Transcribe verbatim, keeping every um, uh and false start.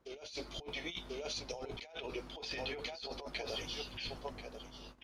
Cela se produit, cela c'est dans le cadre de procédures qui sont encadrées. Qui sont encadrées.